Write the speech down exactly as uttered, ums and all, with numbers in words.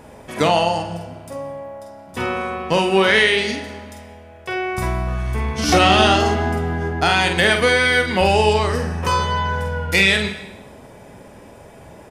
gone away. Some I never more in